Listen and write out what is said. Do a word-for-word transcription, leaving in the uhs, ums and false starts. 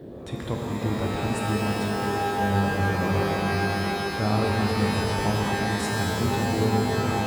TikTok-Video, da tanzt jemand. Da habe ich mir das Traum am Hintergrund.